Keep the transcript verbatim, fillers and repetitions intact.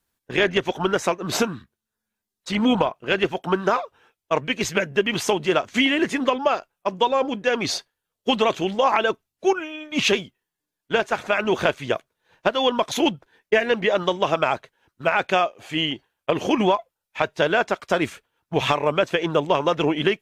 غادي يفوق منها مسن تيمومه غادي يفوق منها ربي كيسمع الدبيب الصوت ديالها في ليله ظلماء الظلام الدامس قدره الله على كل شيء لا تخفى عنه خافيه. هذا هو المقصود. اعلم بان الله معك معك في الخلوه حتى لا تقترف محرمات فان الله ناظر اليك